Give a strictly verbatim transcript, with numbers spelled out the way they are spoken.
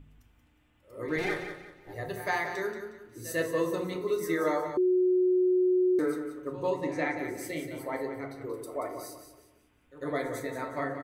Over here, we had to factor. We set both of them equal to zero. They're both exactly the same. That's why I didn't have to do it twice. Everybody understand that part?